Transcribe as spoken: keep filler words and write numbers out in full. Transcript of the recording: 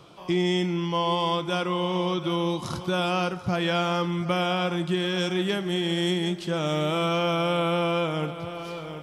این مادر و دختر پیامبر گریه می کرد.